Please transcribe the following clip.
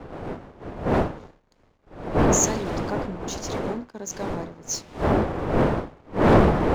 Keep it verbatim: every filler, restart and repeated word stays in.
салют как научить ребенка разговаривать